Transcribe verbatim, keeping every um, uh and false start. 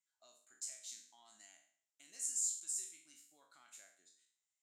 of protection on that. And this is specifically for contractors.